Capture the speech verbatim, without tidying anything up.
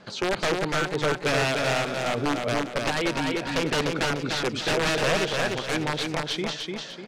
zorgt voor is ook uh, hoe uh, partijen die geen democratisch bestel hebben, dus eenmansfracties,